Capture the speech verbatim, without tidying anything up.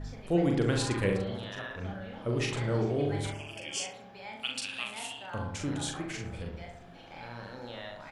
Before we domesticate Chaplin, I wish to know all his qualities and to have a true description of him.